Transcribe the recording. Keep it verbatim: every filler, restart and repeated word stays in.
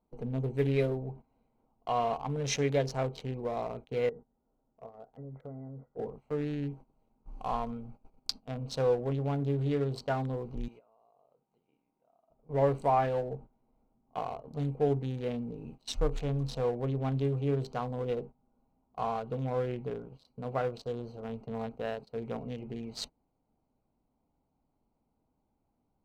with another video. Uh, I'm going to show you guys how to uh, get uh, Enitrans for free. Um, and so what you want to do here is download the, uh, the uh, R A R file. Uh, link will be in the description. So what you want to do here is download it. Uh, don't worry, there's no viruses or anything like that, so you don't need to be